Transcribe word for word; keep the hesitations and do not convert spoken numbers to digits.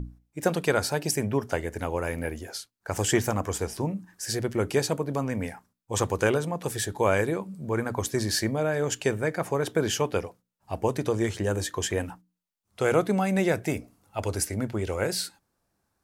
Ήταν το κερασάκι στην τούρτα για την αγορά ενέργειας, καθώς ήρθαν να προσθεθούν στις επιπλοκές από την πανδημία. Ως αποτέλεσμα, το φυσικό αέριο μπορεί να κοστίζει σήμερα έως και δέκα φορές περισσότερο από ό,τι το δύο χιλιάδες είκοσι ένα. Το ερώτημα είναι γιατί, από τη στιγμή που οι ροές